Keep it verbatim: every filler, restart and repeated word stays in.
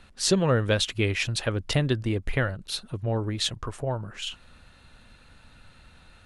Similar investigations have attended the appearance of more recent performers.